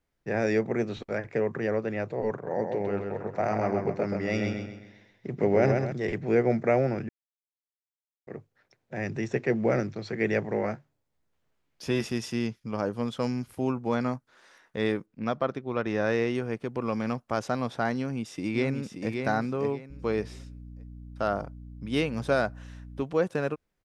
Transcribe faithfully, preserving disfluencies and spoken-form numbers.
Ya Dios, porque tú sabes que el otro ya lo tenía todo roto, el otro estaba maluco también. Y, y pues bueno, y ahí pude comprar uno. Yo- pero la gente dice que es bueno, entonces quería probar. Sí, sí, sí, los iPhones son full buenos. Eh, una particularidad de ellos es que por lo menos pasan los años y siguen estando, pues, o sea, bien. O sea, tú puedes tener